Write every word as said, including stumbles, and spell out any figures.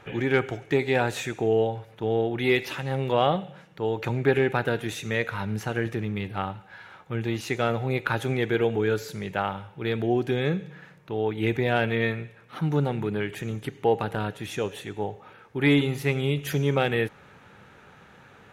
우리를 복되게 하시고 또 우리의 찬양과 또 경배를 받아주심에 감사를 드립니다. 오늘도 이 시간 홍익 가족 예배로 모였습니다. 우리의 모든 또 예배하는 한 분 한 분을 주님 기뻐 받아주시옵시고 우리의 인생이 주님 안에